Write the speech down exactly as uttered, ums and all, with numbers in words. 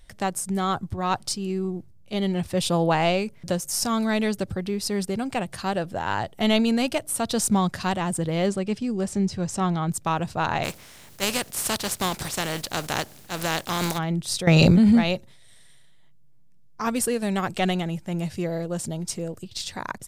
that's not brought to you in an official way. The songwriters, the producers, they don't get a cut of that. And I mean, they get such a small cut as it is. Like if you listen to a song on Spotify, they get such a small percentage of that of that online stream, mm-hmm. right? Obviously, they're not getting anything if you're listening to a leaked track.